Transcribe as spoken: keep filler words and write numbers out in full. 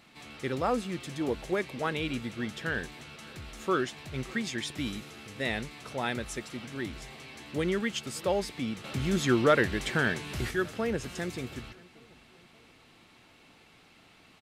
It allows you to do a quick one hundred eighty degree turn. First, increase your speed, then climb at sixty degrees. When you reach the stall speed, use your rudder to turn. If your plane is attempting to